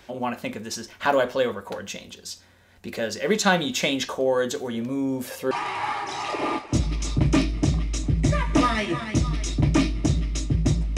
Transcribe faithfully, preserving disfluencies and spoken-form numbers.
I want to think of this as how do I play over chord changes? Because every time you change chords or you move through...